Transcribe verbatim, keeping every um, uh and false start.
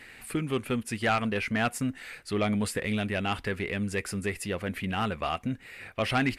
fünfundfünfzig Jahren der Schmerzen, so lange musste England ja nach der W M sechsundsechzig auf ein Finale warten. Wahrscheinlich